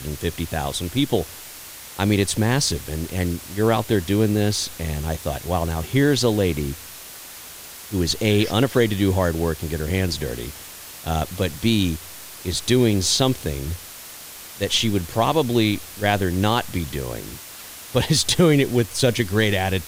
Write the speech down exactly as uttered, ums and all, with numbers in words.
fifty thousand people. I mean, it's massive, and, and you're out there doing this, and I thought, wow, now here's a lady who is, A, unafraid to do hard work and get her hands dirty, uh, but B, is doing something that she would probably rather not be doing, but is doing it with such a great attitude